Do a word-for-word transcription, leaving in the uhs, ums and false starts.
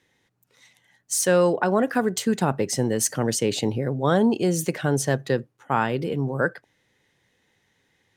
So, I want to cover two topics in this conversation here. One is the concept of pride in work.